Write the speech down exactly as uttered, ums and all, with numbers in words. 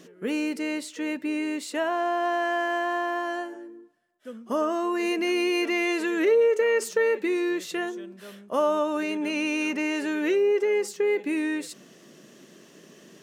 redistribution. All we need is redistribution. All we need is redistribution.